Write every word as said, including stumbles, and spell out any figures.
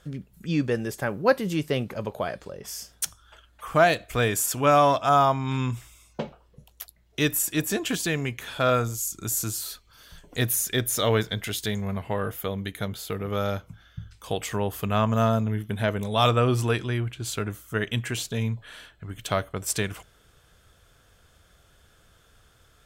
you, Ben, this time. What did you think of A Quiet Place? Quiet Place. Well, um, it's it's interesting because this is it's it's always interesting when a horror film becomes sort of a cultural phenomenon. We've been having a lot of those lately, which is sort of very interesting. And we could talk about the state of